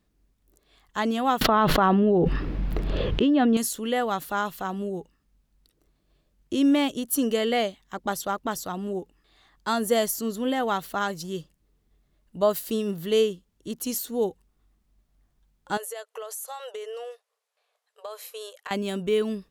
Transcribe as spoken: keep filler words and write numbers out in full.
Anie wafafamuo, inyomnye sule wafafamuo, ime itingele akpasua akpasuamuo, anze sunzunle wafavie, bofin vle itisuo, anze kloson benu bofin anienbehun.